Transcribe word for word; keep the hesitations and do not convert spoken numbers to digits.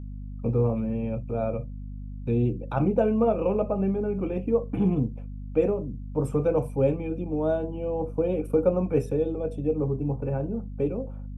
Con tus amigos, claro. Sí, a mí también me agarró la pandemia en el colegio, pero por suerte no fue en mi último año, fue, fue cuando empecé el bachiller los últimos tres años, pero